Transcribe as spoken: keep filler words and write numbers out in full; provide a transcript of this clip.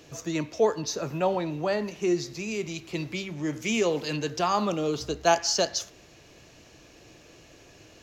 the importance of knowing when his deity can be revealed and the dominoes that that sets.